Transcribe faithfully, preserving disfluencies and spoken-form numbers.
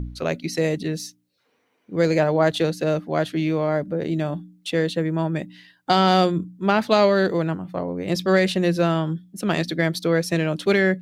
So like you said, just really got to watch yourself, watch where you are, but, you know, cherish every moment. Um, my flower, or not my flower, inspiration is um it's on my Instagram story. I sent it on Twitter.